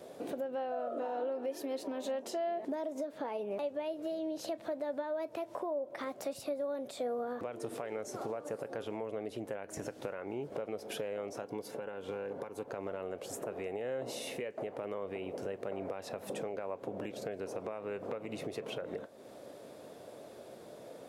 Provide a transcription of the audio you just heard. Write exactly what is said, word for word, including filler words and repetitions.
Podobało, bo lubię śmieszne rzeczy. Bardzo fajne. Najbardziej mi się podobała ta kółka, co się łączyło. Bardzo fajna sytuacja taka, że można mieć interakcję z aktorami. Pewno sprzyjająca atmosfera, że bardzo kameralne przedstawienie. Świetnie panowie i tutaj pani Basia wciągała publiczność do zabawy. Bawiliśmy się przednio.